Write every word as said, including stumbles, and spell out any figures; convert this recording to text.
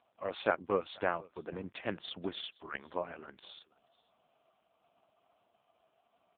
Arsat burst out with an intense whispering violence.